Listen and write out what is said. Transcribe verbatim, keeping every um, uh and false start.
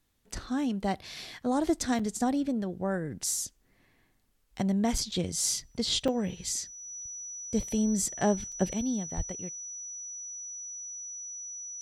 time that a lot of the times it's not even the words and the messages, the stories, the themes of, of any of that that you're